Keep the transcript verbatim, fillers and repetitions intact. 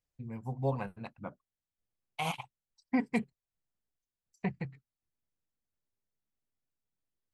เป็นพวกพวกนั้นน่ะแบบแอะ